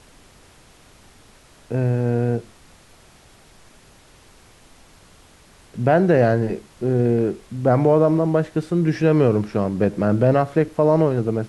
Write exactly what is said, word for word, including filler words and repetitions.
Ee, Ben de yani e, ben bu adamdan başkasını düşünemiyorum şu an Batman. Ben Affleck falan oynadı